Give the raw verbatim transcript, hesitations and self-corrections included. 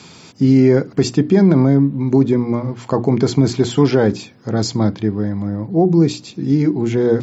И постепенно мы будем в каком-то смысле сужать рассматриваемую область и уже